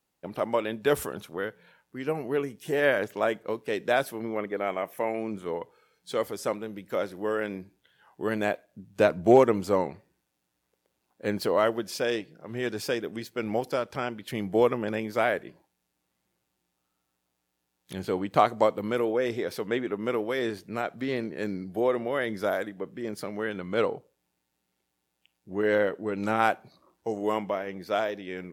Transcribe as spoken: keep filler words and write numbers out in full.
I'm talking about indifference, where we don't really care. It's like, okay, that's when we want to get on our phones or surf or something because we're in we're in that, that boredom zone. And so I would say, I'm here to say that we spend most of our time between boredom and anxiety. And so we talk about the middle way here. So maybe the middle way is not being in boredom or anxiety, but being somewhere in the middle where we're not overwhelmed by anxiety and